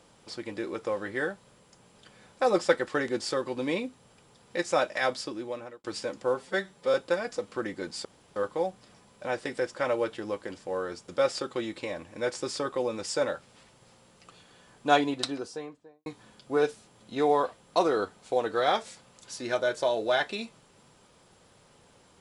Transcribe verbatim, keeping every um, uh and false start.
So we can do it with over here. That looks like a pretty good circle to me. It's not absolutely one hundred percent perfect, but that's a pretty good circle. And I think that's kind of what you're looking for, is the best circle you can. And that's the circle in the center. Now you need to do the same thing with your other phonograph. See how that's all wacky?